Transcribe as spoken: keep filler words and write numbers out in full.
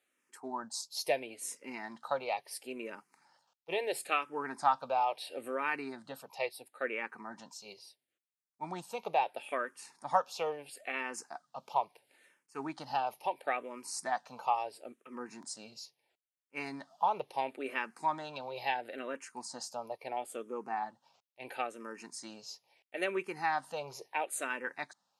towards STEMIs and cardiac ischemia. But in this talk, we're going to talk about a variety of different types of cardiac emergencies. When we think about the heart, the heart serves as a pump. So we can have pump problems that can cause emergencies. And on the pump, we have plumbing and we have an electrical system that can also go bad and cause emergencies. And then we can have things outside or ex-